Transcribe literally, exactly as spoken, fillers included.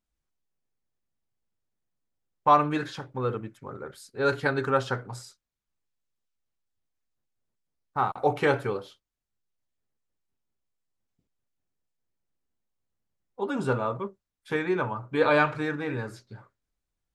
Farmville çakmaları büyük ihtimalle hepsi. Ya da kendi Crush çakması. Ha, okey atıyorlar. O da güzel abi. Şey değil ama. Bir Iron Player değil ne yazık ki.